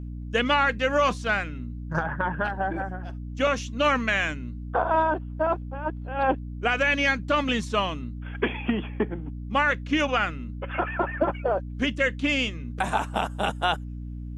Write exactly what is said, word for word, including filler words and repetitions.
DeMar DeRozan, Josh Norman, LaDainian Tomlinson, Mark Cuban, Peter King.